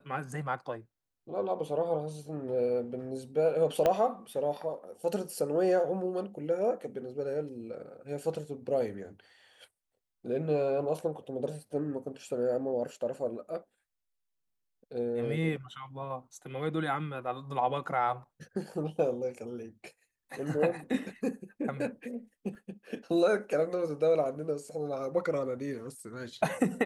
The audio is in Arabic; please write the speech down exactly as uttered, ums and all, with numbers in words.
مع ازاي معاك طيب؟ لا لا بصراحة أنا حاسس إن بالنسبة هو بصراحة بصراحة فترة الثانوية عموما كلها كانت بالنسبة لي هي ال- هي فترة البرايم يعني. لأن أنا أصلا كنت مدرسة ستيم، ما كنتش ثانوية عامة، ما أعرفش تعرفها ولا لأ. أه... جميل ما شاء الله، استماوية دول يا عم، ده ضد العباقرة يا عم. لا الله يخليك. المهم. كمل. والله الكلام ده متداول عندنا، بس احنا بكره على دينا، بس ماشي.